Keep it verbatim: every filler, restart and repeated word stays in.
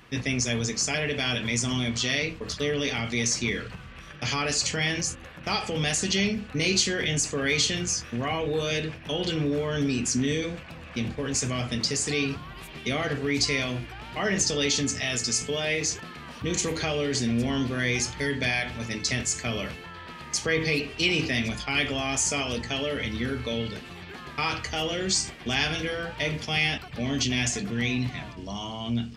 The things I was excited about at Maison Objet were clearly obvious here. The hottest trends, thoughtful messaging, nature inspirations, raw wood, old and worn meets new, the importance of authenticity, the art of retail, art installations as displays, neutral colors and warm grays paired back with intense color. Spray paint anything with high gloss solid color and you're golden. Hot colors, lavender, eggplant, orange and acid green have long